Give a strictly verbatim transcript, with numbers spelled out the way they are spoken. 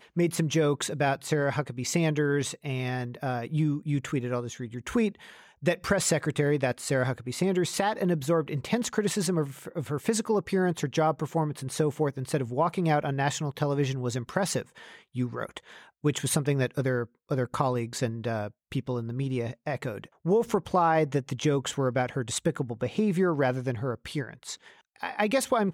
made some jokes about Sarah Huckabee Sanders, and uh, you you tweeted, I'll just read your tweet, that press secretary, that's Sarah Huckabee Sanders, sat and absorbed intense criticism of, of her physical appearance, her job performance, and so forth, instead of walking out on national television was impressive, you wrote, which was something that other other colleagues and uh, people in the media echoed. Wolf replied that the jokes were about her despicable behavior rather than her appearance. I, I guess what I'm